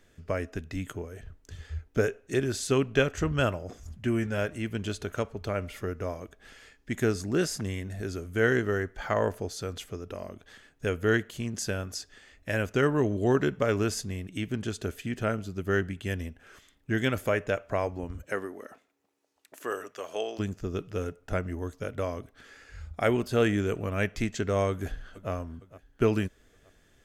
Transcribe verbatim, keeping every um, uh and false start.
bite the decoy. But it is so detrimental doing that even just a couple times for a dog, because listening is a very, very powerful sense for the dog. They have very keen sense. And if they're rewarded by listening, even just a few times at the very beginning, you're going to fight that problem everywhere for the whole length of the, the time you work that dog. I will tell you that when I teach a dog um, building